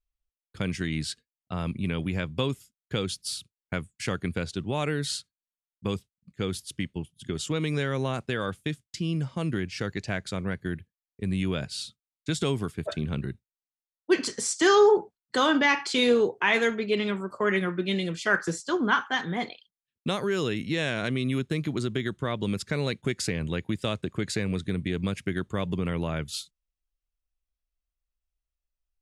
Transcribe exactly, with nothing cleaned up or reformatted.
countries. Um, you know, we have both coasts have shark-infested waters. Both coasts, people go swimming there a lot. There are fifteen hundred shark attacks on record in the U S, just over fifteen hundred. Which still, going back to either beginning of recording or beginning of sharks, is still not that many. Not really. Yeah. I mean, you would think it was a bigger problem. It's kind of like quicksand. Like we thought that quicksand was going to be a much bigger problem in our lives